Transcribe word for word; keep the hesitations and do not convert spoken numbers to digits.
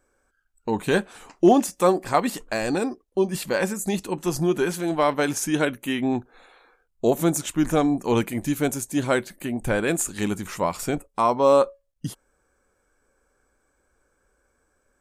Okay. Und dann habe ich einen, und ich weiß jetzt nicht, ob das nur deswegen war, weil sie halt gegen Offense gespielt haben, oder gegen Defenses, die halt gegen Tight Ends relativ schwach sind, aber